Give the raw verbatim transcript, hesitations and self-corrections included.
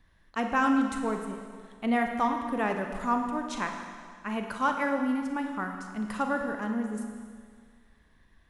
I bounded towards it, and ere thought could either prompt or check, I had caught Arowhena to my heart and covered her unresisting.